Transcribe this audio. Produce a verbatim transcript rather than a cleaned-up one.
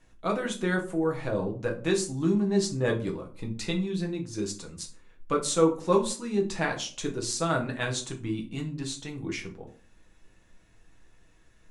Others therefore held that this luminous nebula continues in existence, but so closely attached to the Sun as to be indistinguishable.